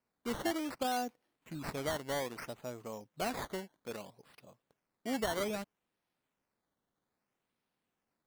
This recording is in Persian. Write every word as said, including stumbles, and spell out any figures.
به سه روز بعد پیشه‌ور بار سفر را بست و به راه افتاد. او برایم